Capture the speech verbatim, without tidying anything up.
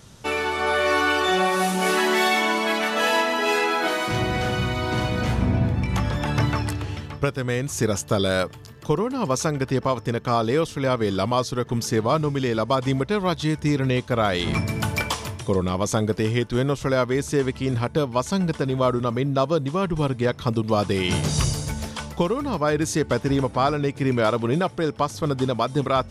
ප්‍රථමයෙන් සිරස්තල කොරෝනා වසංගතය පවතින කාලයේ ඕස්ට්‍රේලියාවේ ළමා සුරකුම් සේවා නොමිලේ ලබා දීමට රජය තීරණය කරයි. කොරෝනා වසංගතය හේතුවෙන් ඕස්ට්‍රේලියාවේ සේවකීන් හට වසංගත නිවාඩු නමින් නව නිවාඩු වර්ගයක් හඳුන්වා දෙයි. කොරෝනා වෛරසය පැතිරීම පාලනය කිරීමේ අරමුණින් අප්‍රේල් පස් වන දින මධ්‍යම